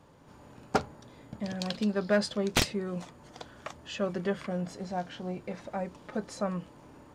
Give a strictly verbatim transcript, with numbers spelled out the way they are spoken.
And I think the best way to show the difference is actually if I put some